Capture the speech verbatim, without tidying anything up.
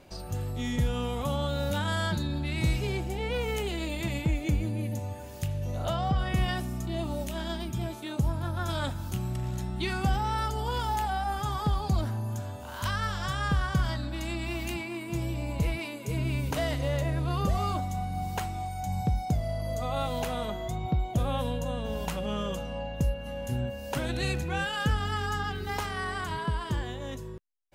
You're all I need. Oh yes you are, yes you are. You're all I need. Yeah. Oh, oh, oh, oh. Pretty brown.